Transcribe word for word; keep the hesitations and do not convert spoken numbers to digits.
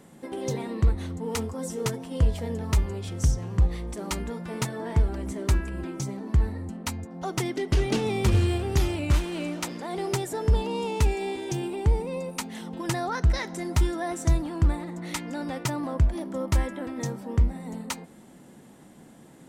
Kilema, uongozi wa kichwa ndo umeshasema, taondoka na wewe utakinitema. Oh baby breathe, unaniumiza mimi. Kuna wakati nikiwaza nyuma, naona kama upepo bado navuma.